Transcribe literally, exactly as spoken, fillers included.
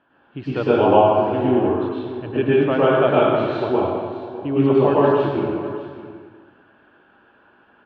He said a lot of few words, and didn't try to cut me as well. He was a hard student.